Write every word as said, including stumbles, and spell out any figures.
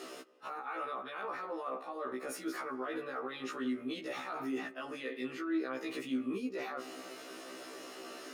I, I don't know. I mean, I don't have a lot of Pollard because he was kind of right in that range where you need to have the Elliott injury, and I think if you need to have